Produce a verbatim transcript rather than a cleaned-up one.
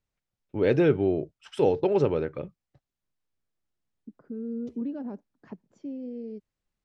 뭐 애들 뭐 숙소 어떤 거 잡아야 될까? 그 우리가 다 같이